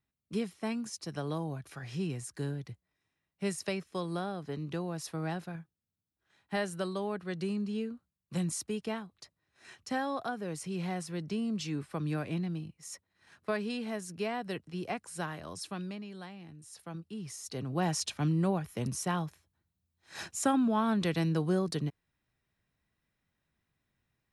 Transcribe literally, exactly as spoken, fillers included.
Give thanks to the Lord, for he is good. His faithful love endures forever. Has the Lord redeemed you? Then speak out. Tell others he has redeemed you from your enemies. For he has gathered the exiles from many lands, from east and west, from north and south. Some wandered in the wilderness.